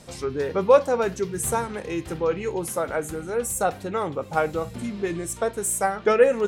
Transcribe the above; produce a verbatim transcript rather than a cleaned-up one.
شده و با توجه به سهم اعتباری استان از نظر ثبت نام و پرداختی به نسبت سهم دارای